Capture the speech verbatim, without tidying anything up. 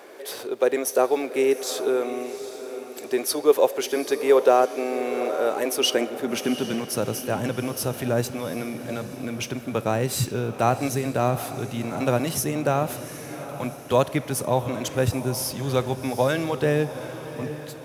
bei dem es darum geht, den Zugriff auf bestimmte Geodaten einzuschränken für bestimmte Benutzer, dass der eine Benutzer vielleicht nur in einem, in einem, in einem bestimmten Bereich Daten sehen darf, die ein anderer nicht sehen darf. Und dort gibt es auch ein entsprechendes Usergruppen-Rollenmodell. Und